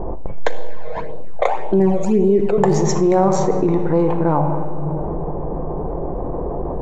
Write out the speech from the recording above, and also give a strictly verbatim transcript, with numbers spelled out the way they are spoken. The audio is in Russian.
Найди в ютубе «Засмеялся или проиграл».